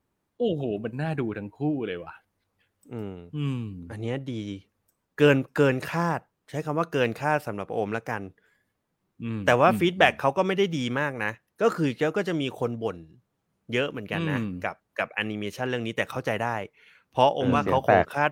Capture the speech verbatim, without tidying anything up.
โอ้โฮมันน่าดูทั้งคู่เลยว่ะอืมอืมอันเนี้ยดีเกินเกินคาดใช้คำว่าเกินคาดสำหรับโอมแล้วกันแต่ว่าฟีดแบ็กเขาก็ไม่ได้ดีมากนะก็คือก็จะมีคนบ่นเยอะเหมือนกันนะกับกับแอนิเมชันเรื่องนี้แต่เข้าใจได้เพราะอมว่าเขาคงคาด